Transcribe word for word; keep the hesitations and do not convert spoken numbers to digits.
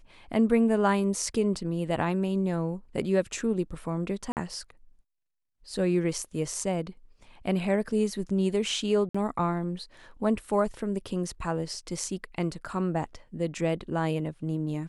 and bring the lion's skin to me, that I may know that you have truly performed your task." So Eurystheus said, and Heracles, with neither shield nor arms, went forth from the king's palace to seek and to combat the dread lion of Nemea.